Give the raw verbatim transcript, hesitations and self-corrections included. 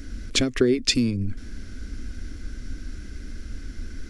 Chapter eighteen.